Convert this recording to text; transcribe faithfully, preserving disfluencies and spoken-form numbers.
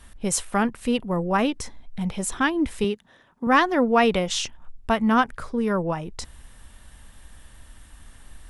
His front feet were white, and his hind feet rather whitish, but not clear white.